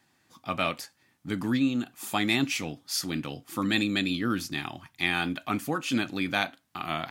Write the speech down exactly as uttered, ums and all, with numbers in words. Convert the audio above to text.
about the green financial swindle for many, many years now. And unfortunately, that uh,